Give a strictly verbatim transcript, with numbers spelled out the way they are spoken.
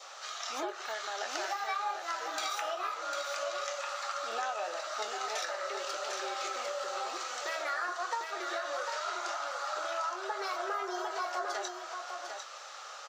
சக்கரை மேலே கரெக்டாக என்ன வேலை பொறுமையாக கரண்டி வச்சு கொண்டு வச்சுட்டு எடுத்துக்கணும்.